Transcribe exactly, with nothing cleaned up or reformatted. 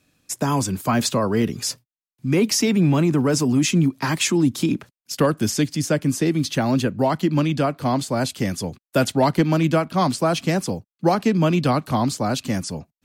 one thousand five-star ratings. Make saving money the resolution you actually keep. Start the sixty-second savings challenge at rocketmoney.com slash cancel. That's rocketmoney.com slash cancel. rocketmoney.com slash cancel.